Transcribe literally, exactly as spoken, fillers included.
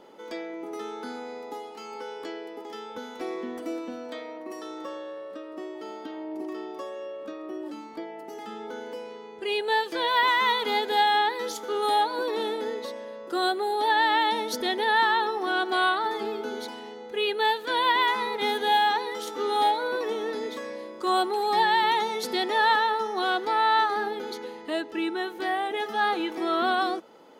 Primavera das flores, como esta não há mais. Primavera das flores, como esta não há mais. A primavera vai e volta.